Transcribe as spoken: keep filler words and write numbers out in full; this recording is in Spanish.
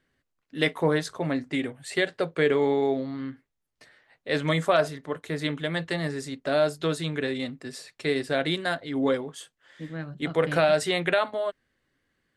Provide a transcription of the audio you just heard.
le coges como el tiro, ¿cierto? Pero mm, es muy fácil porque simplemente necesitas dos ingredientes, que es harina y huevos. Y huevos, Y ok. por cada cien gramos